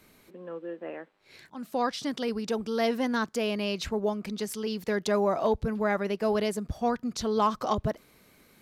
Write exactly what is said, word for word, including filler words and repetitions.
Even know they're there. Unfortunately, we don't live in that day and age where one can just leave their door open wherever they go. It is important to lock up at